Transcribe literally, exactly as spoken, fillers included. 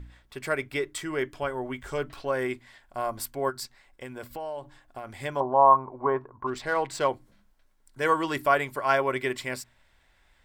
to try to get to a point where we could play um, sports in the fall, um, him along with Bruce Harreld. So they were really fighting for Iowa to get a chance